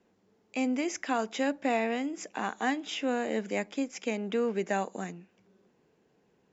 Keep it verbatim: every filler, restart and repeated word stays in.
in this culture parents are unsure if their kids can do without one